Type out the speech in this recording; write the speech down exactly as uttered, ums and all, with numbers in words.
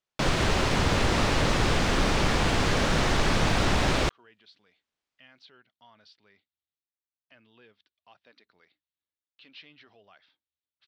courageously, answered honestly, and lived authentically can change your whole life.